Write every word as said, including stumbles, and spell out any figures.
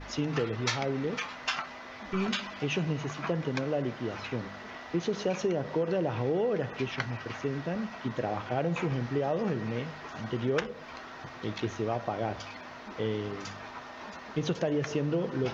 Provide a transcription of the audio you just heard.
cinco los días hábiles, y ellos necesitan tener la liquidación. Eso se hace de acorde a las horas que ellos nos presentan y trabajaron sus empleados el mes anterior, el que se va a pagar. Eh, eso estaría siendo lo